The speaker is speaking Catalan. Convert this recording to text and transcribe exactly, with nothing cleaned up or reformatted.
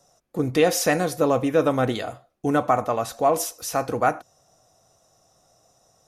Conté escenes de la vida de Maria, una part de les quals s'ha trobat